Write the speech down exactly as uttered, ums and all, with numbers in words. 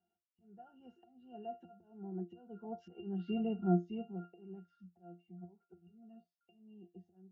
In België is Engie Electrabel momenteel de grootste energieleverancier voor elektriciteit, gevolgd door Luminus, Eni, Essent